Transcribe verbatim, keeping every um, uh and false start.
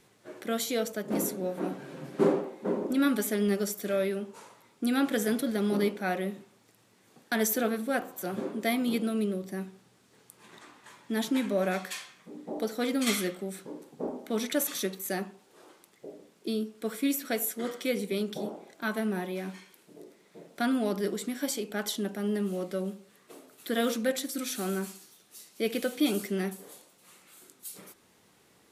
Prosi o ostatnie słowo. Nie mam weselnego stroju, nie mam prezentu dla młodej pary. Ale surowy władco, daj mi jedną minutę. Nasz nieborak podchodzi do muzyków, pożycza skrzypce i po chwili słychać słodkie dźwięki Ave Maria. Pan młody uśmiecha się i patrzy na pannę młodą, która już beczy wzruszona. Jakie to piękne!